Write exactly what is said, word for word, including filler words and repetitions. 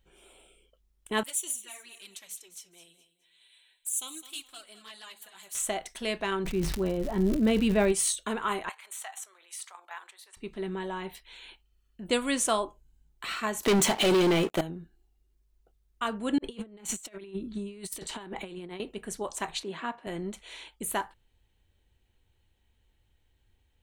Now, this is very interesting to me. Some people in my life that I have set clear boundaries with, and maybe very, I, I can set some really strong boundaries with people in my life, the result has been to alienate them. I wouldn't even necessarily use the term alienate, because what's actually happened is that